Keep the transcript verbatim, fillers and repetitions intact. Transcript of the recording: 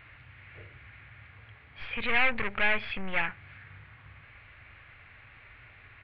сериал другая семья.